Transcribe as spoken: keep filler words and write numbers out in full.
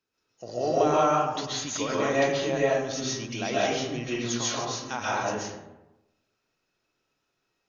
Roma und Zigeunerkinder müssen die gleichen Bildungschancen erhalten.